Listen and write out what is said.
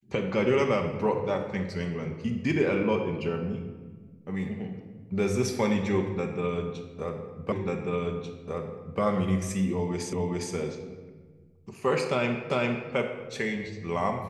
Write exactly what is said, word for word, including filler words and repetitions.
Pep Guardiola that brought that thing to England. He did it a lot in Germany. I mean, mm-hmm. there's this funny joke that the that that the that Bayern Munich C E O always always says. The first time time Pep changed Lahm